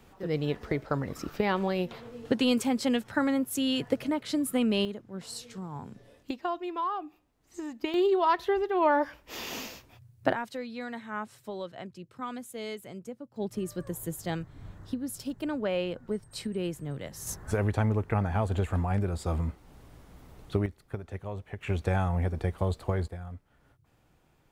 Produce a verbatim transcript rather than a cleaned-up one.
They need pre-permanency family. With the intention of permanency, the connections they made were strong. He called me mom. This is the day he walked through the door. But after a year and a half full of empty promises and difficulties with the system, he was taken away with two days' notice. So every time we looked around the house, it just reminded us of him. So we had to take all his pictures down. We had to take all his toys down.